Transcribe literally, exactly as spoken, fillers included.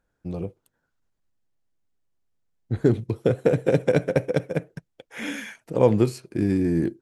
bunları. Tamamdır. Ee,